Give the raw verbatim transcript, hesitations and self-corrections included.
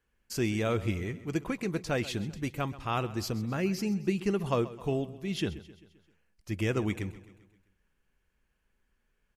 C E O here with a quick invitation to become part of this amazing beacon of hope called Vision. Together we can